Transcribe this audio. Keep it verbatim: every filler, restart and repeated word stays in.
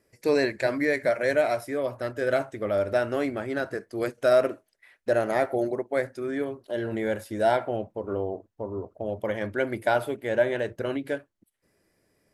Esto del cambio de carrera ha sido bastante drástico, la verdad, ¿no? Imagínate tú estar de la nada con un grupo de estudio en la universidad, como por lo, por lo- como por ejemplo en mi caso, que era en electrónica,